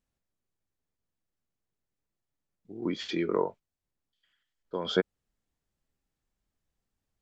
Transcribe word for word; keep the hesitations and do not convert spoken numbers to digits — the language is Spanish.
Uy, sí, bro. Entonces,